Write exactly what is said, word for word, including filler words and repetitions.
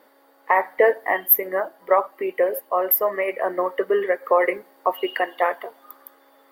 Actor and singer Brock Peters also made a notable recording of the cantata.